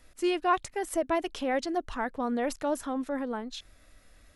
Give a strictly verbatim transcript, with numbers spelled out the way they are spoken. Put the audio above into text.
So you've got to go sit by the carriage in the park while Nurse goes home for her lunch.